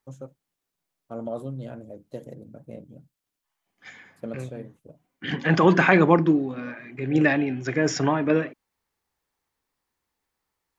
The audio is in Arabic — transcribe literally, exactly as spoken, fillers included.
اتناشر على ما أظن يعني هيتاخد المكان يعني زي ما أنت شايف يعني. انت قلت حاجه برضو آه، جميله، يعني إن الذكاء الصناعي بدا